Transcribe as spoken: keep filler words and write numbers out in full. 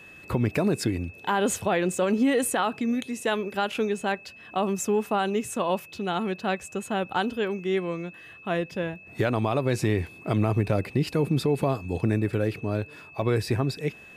Komme ich gerne zu Ihnen. Ah, das freut uns doch. Und hier ist ja auch gemütlich. Sie haben gerade schon gesagt, auf dem Sofa nicht so oft nachmittags, deshalb andere Umgebung heute. Ja, normalerweise am Nachmittag nicht auf dem Sofa, am Wochenende vielleicht mal. Aber Sie haben es echt